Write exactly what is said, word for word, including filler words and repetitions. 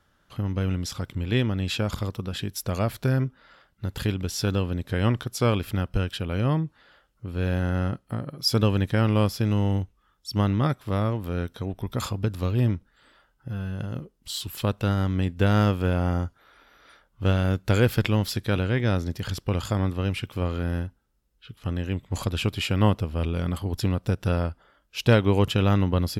ברוכים הבאים למשחק מילים, אני שחר, תודה שהצטרפתם. נתחיל בסדר וניקיון קצר לפני הפרק של היום, וסדר וניקיון לא עשינו זמן מה כבר, וקראו כל כך הרבה דברים. סופת המידע וה... והטרפת לא מפסיקה לרגע, אז נתייחס פה לכמה דברים שכבר, שכבר נראים כמו חדשות ישנות, אבל אנחנו רוצים לתת שתי אגורות שלנו בנושאים